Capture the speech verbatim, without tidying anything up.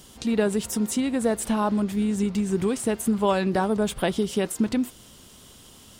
Mitglieder sich zum Ziel gesetzt haben und wie sie diese durchsetzen wollen. Darüber spreche ich jetzt mit dem